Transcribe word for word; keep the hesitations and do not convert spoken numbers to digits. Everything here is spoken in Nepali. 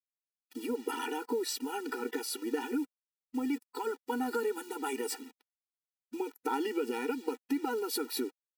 यो भाडाको स्मार्ट घरका सुविधाहरू मैले कल्पना गरे भन्दा बाहिर छन्। म ताली बजाएर बत्ती बाल्न सक्छु,